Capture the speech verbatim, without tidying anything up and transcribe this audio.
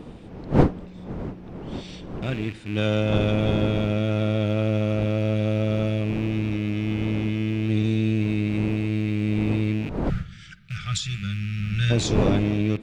ألف لام ميم أحسب الناس أن